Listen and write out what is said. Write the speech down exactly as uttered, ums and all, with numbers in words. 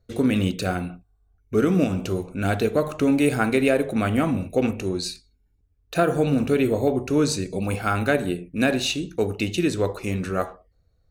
kumi n'itaano. Buri muntu naateekwa kutunga ihanga eri arikumanywamu nk'omutuuzi. Tariho muntu orihwaho obutuuzi omu ihanga rye narishi obutiikirizibwa kuhinduraho.